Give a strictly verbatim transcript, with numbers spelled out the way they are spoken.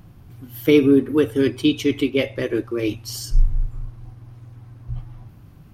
favored with her teacher to get better grades.